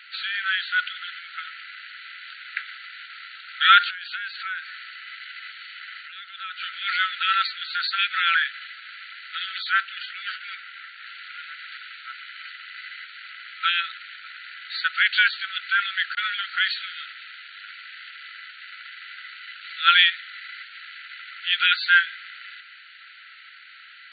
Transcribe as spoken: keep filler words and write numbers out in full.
Sina i Svetoga Duha, braćo i sestre, blagodaću Božjom danas smo se sabrali na ovu svetu službu, da se pričestimo telom i krvlju Hristova, ali i da se